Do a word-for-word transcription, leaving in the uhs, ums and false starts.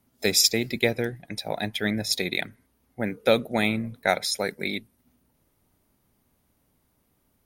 They stayed together until entering the stadium, when Thug Wayne got a slight lead.